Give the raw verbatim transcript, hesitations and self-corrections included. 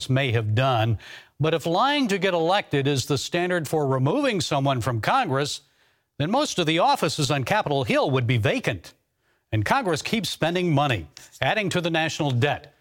may have done. But if lying to get elected is the standard for removing someone from Congress, then most of the offices on Capitol Hill would be vacant. And Congress keeps spending money, adding to the national debt.